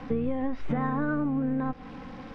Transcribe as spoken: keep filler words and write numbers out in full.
See your sound up.